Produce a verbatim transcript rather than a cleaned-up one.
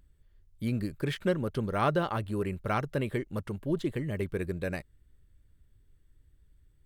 இங்கு கிருஷ்ணர் மற்றும் ராதா ஆகியோரின் பிரார்த்தனைகள் மற்றும் பூஜைகள் நடைபெறுகின்றன.